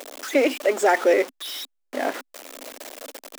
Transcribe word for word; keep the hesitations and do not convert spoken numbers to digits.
Exactly. Yeah.